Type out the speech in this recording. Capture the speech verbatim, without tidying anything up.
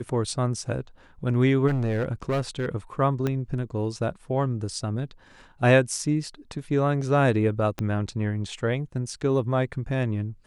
before sunset, when we were near a cluster of crumbling pinnacles that formed the summit, I had ceased to feel anxiety about the mountaineering strength and skill of my companion.